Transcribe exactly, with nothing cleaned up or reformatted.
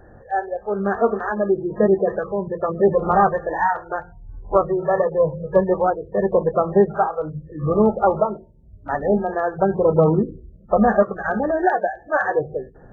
أن يكون ما حكم عملي في شركة تقوم بتنظيف المرافق العامة وفي بلده تكلف هذه الشركة بتنظيف بعض البنوك أو بنك، مع العلم أن البنك ربوي، فما حكم عمله؟ لا بأس، ما عليه شيء.